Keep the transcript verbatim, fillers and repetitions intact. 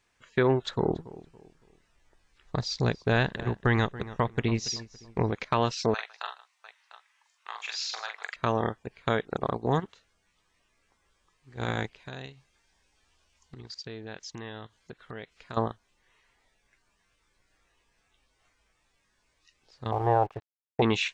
fill tool. If I select that, it'll bring up the properties or the color selector. I'll just select the color of the coat that I want. Go OK. And you'll see that's now the correct color. So I'll now just finish